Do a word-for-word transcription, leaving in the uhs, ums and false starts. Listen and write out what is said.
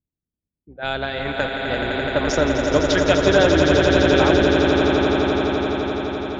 لا، لا، يعني أنت يعني أنت مثلًا لو بتشجّع فرقة ل للعودة